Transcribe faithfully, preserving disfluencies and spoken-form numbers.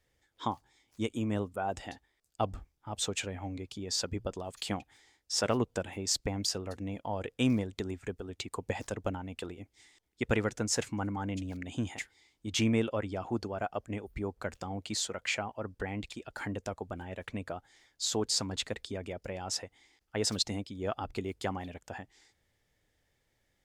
ہاں یہ ای میل وید ہے۔ اب آپ سوچ رہے ہوں گے کہ یہ سبھی بدلاؤ کیوں؟ سرل اتر ہے اسپیم سے لڑنے اور ای میل ڈیلیوریبلٹی کو بہتر بنانے کے لیے۔ یہ پریورتن صرف منمانے نیم نہیں ہے، یہ جی میل اور یاہو دوارا اپنے اپیوگ کرتاؤں کی سرکشا اور برانڈ کی اکھنڈتا کو بنائے رکھنے کا سوچ سمجھ کر کیا گیا پریاس ہے۔ آئیے سمجھتے ہیں کہ یہ آپ کے لیے کیا معنی رکھتا ہے۔